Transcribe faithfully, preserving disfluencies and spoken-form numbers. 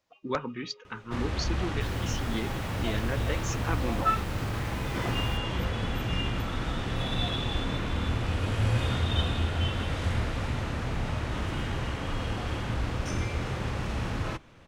ou arbuste à rameaux pseudo-verticillés et à latex abondant.